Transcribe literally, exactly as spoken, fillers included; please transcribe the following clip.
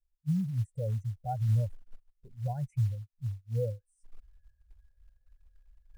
Reading stories is bad enough, but writing them is worse.